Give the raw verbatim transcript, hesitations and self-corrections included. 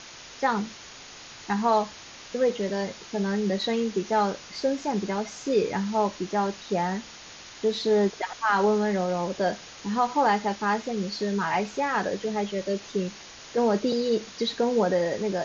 这样，然后就会觉得可能你的声音比较声线比较细，然后比较甜，就是讲话温温柔柔的。然后后来才发现你是马来西亚的，就还觉得挺跟我第一就是跟我的那个